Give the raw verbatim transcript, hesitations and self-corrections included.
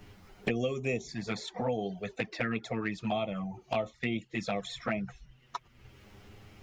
Below this is a scroll with the territory's motto, "Our faith is our strength".